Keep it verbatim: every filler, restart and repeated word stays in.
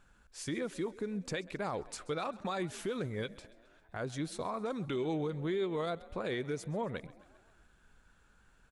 See if you can take it out without my filling it, as you saw them do when we were at play this morning.